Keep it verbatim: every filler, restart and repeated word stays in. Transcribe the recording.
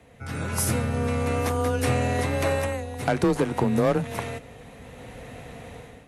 Altos del Cóndor.